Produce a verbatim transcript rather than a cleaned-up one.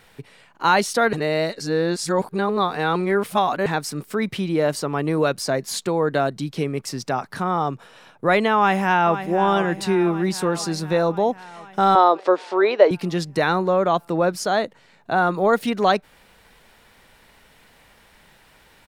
I started it. I'm your fault. I have some free P D Fs on my new website, store dot d k mixes dot com. Right now I have I one have, or two have, resources have, available um, for free that you can just download off the website. Um, or if you'd like